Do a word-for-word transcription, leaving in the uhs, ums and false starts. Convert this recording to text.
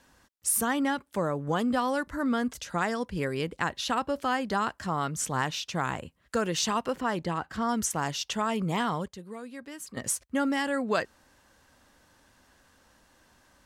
Sign up for a one dollar per month trial period at shopify.com slash try. Go to shopify.com slash try now to grow your business, no matter what.